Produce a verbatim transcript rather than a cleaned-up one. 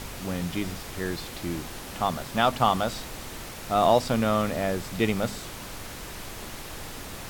when Jesus appears to Thomas. Now Thomas, uh, also known as Didymus,